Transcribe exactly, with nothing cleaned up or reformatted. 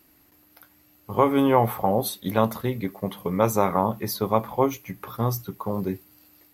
Revenu en France, il intrigue contre Mazarin et se rapproche du prince de Condé.